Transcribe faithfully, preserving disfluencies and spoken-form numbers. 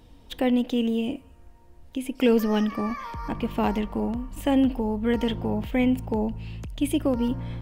करने के लिए किसी क्लोज़ वन को, आपके फादर को, सन को, ब्रदर को, फ्रेंड्स को, किसी को भी